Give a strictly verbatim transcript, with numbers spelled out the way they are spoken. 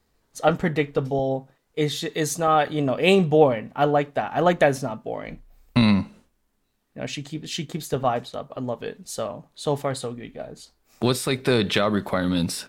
It's unpredictable. It's it's not, you know, it ain't boring. I like that. I like that it's not boring. Mm. You know, she keeps she keeps the vibes up. I love it. So so far so good, guys. What's like the job requirements?